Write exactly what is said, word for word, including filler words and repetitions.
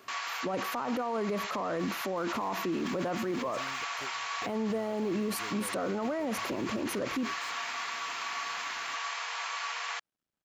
like five dollar gift card for coffee with every book. And then you you start an awareness campaign so that people